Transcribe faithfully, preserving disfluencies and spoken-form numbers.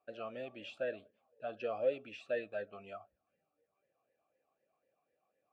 مجامع بیشتری در جاهای بیشتری در دنیا